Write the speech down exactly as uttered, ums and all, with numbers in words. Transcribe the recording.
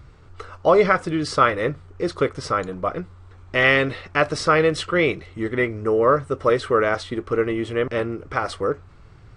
All you have to do to sign in is click the sign in button. And at the sign in screen, you're going to ignore the place where it asks you to put in a username and password.